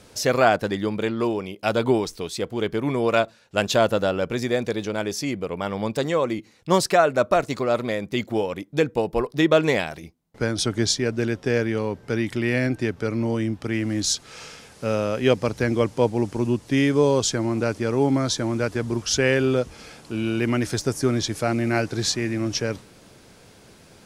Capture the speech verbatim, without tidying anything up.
Serrata degli ombrelloni ad agosto, sia pure per un'ora, lanciata dal presidente regionale S I B Romano Montagnoli, non scalda particolarmente i cuori del popolo dei balneari. Penso che sia deleterio per i clienti e per noi in primis. Uh, io appartengo al popolo produttivo, siamo andati a Roma, siamo andati a Bruxelles, le manifestazioni si fanno in altre sedi, non certo